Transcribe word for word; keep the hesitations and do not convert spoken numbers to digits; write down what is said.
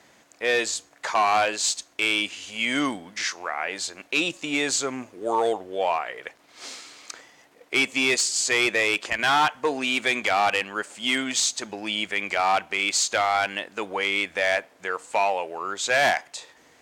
has caused a huge rise in atheism worldwide. Atheists say they cannot believe in God and refuse to believe in God based on the way that their followers act.